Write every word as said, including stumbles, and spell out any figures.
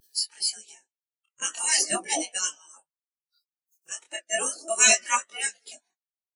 — спросил я. — А твой излюбленный беломор? От папирос бывают трехлегких.